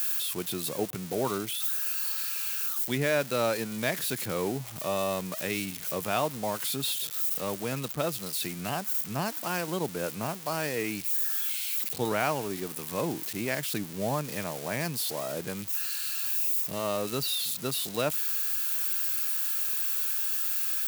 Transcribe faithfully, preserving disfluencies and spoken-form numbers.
which is open borders. We had uh, in Mexico um, a avowed Marxist uh, win the presidency, not not by a little bit, not by a plurality of the vote. He actually won in a landslide, and uh, this this left